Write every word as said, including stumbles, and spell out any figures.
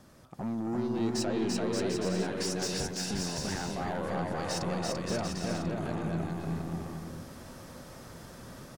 I'm really excited to wait for the next, you know, half hour of my stay. Yeah, yeah, yeah.